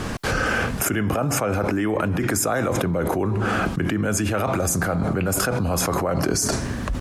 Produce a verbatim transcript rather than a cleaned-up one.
Für den Brandfall hat Leo ein dickes Seil auf dem Balkon, mit dem er sich herablassen kann, wenn das Treppenhaus verqualmt ist.